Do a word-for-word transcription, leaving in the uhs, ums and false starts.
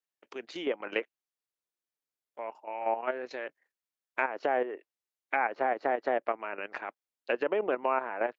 พื้นที่อะมันเล็กอ๋อใช่อาใช่อาใช่ๆๆประมาณนั้นครับแต่จะไม่เหมือนมออาหารนะ